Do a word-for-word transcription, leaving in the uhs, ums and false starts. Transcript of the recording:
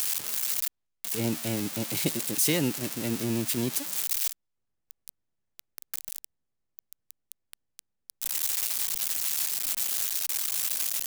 En, en, en, en, sí, en, en, en infinito.